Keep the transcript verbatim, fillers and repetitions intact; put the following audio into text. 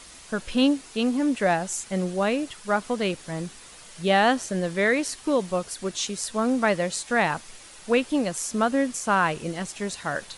Her pink gingham dress and white ruffled apron, yes, and the very school books which she swung by their strap, waking a smothered sigh in Esther's heart.